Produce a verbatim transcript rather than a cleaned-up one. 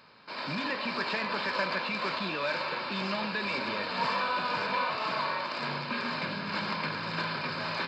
millecinquecentosettantacinque chilohertz in onde medie.